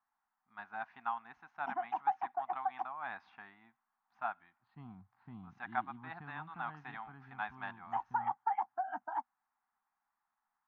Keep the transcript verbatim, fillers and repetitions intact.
Mas a final necessariamente vai ser contra alguém da Oeste, aí, sabe? Sim, sim. Você acaba e, e perdendo, você né, o que seriam ver, finais exemplo, melhores.